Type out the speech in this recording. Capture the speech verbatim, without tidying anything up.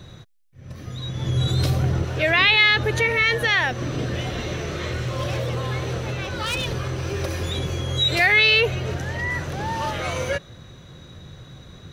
Uriah, put your hands up. Yuri.